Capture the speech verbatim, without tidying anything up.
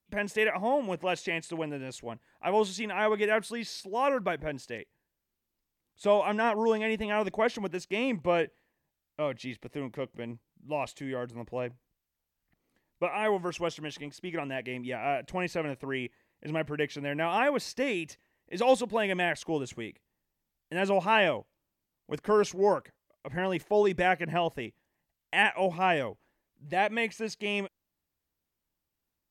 Penn State at home with less chance to win than this one. I've also seen Iowa get absolutely slaughtered by Penn State. So I'm not ruling anything out of the question with this game, but, oh, geez, Bethune-Cookman lost two yards on the play. But Iowa versus Western Michigan, speaking on that game, yeah, uh, twenty-seven to three is my prediction there. Now, Iowa State is also playing a MAC school this week, and that's Ohio, with Curtis Wark apparently fully back and healthy at Ohio. That makes this game